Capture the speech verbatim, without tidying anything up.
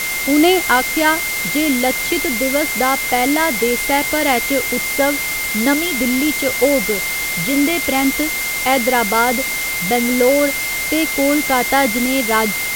उ'नें आखेआ जे लच्छित दिवस दा पैह्‌ला देसै भरै च उत्सव नमीं दिल्ली च होग, जिंदे परैंत्त हैदराबाद, बैंगलोर ते कोलकाता जनेह राज